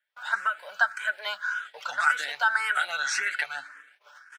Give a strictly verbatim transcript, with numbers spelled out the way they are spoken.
بحبك وانت بتحبني وكل شيء تمام. انا رجال كمان.